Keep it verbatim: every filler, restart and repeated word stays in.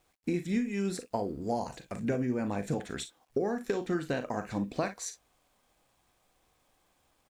If you use a lot of W M I filters or filters that are complex,